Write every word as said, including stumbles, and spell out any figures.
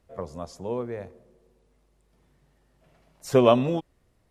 празднословие, целомудрие,